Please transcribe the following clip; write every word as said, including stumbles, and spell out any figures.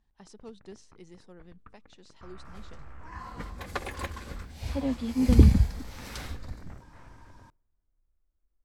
I suppose this is a sort of infectious hallucination. 체력이 힘드니